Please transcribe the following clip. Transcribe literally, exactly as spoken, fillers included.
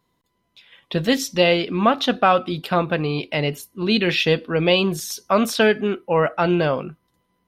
To this day, much about the company and its leadership remains uncertain or unknown.